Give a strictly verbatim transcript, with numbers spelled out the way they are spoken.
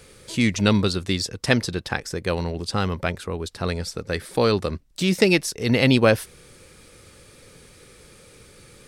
huge numbers of these attempted attacks that go on all the time, and banks are always telling us that they foiled them. Do you think it's in any way